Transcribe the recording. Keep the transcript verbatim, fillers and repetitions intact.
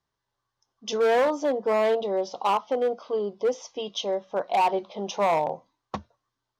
Drills and grinders often include this feature for added control.